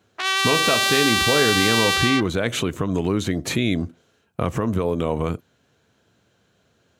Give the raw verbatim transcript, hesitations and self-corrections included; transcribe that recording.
Most outstanding player, the M O P, was actually from the losing team uh, from Villanova.